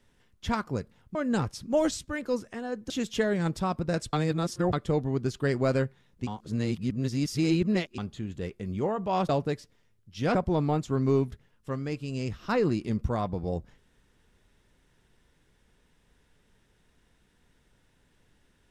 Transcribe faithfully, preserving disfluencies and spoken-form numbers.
chocolate, more nuts, more sprinkles, and a delicious cherry on top of that. Spawning nuts in October with this great weather. The on Tuesday, and your Boston Celtics just a couple of months removed from making a highly improbable